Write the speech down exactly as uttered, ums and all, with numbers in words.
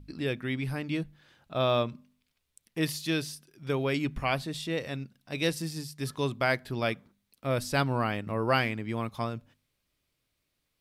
completely agree behind you. Um, it's just the way you process shit, and I guess this is this goes back to like uh, Sam Ryan or Ryan, if you want to call him.